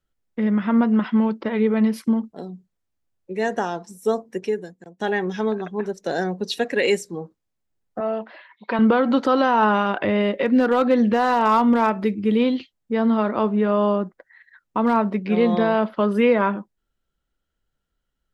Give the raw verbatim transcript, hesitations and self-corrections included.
إيه، محمد محمود تقريبا اسمه. اه، جدع بالظبط كده، كان طالع محمد محمود افت... انا ما كنتش فاكره اسمه. اه، وكان برضو طالع إيه، ابن الراجل ده عمرو عبد الجليل، يا نهار ابيض. عمرو عبد الجليل اه، ده فظيع.